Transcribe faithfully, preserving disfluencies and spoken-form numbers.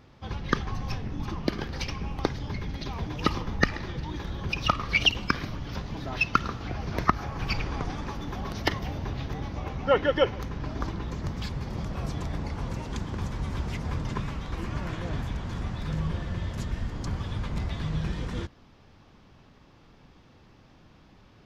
Good, good, good.